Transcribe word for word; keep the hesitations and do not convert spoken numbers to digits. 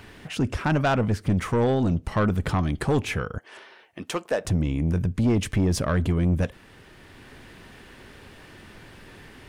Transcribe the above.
actually kind of out of his control and part of the common culture, and took that to mean that the B H P is arguing that